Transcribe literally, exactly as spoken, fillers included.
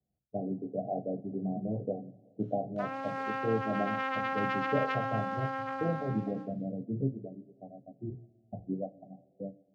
Lalu juga ada Gilimanuk dan sekitarnya itu memang ada juga katanya itu mau dibuat bandara juga di Bali Utara, tapi alhamdulillah karena ada